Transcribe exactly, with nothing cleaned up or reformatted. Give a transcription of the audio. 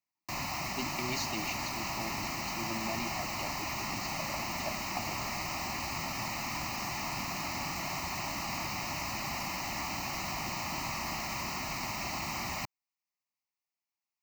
The A stations control engines within many architectures for these architect power.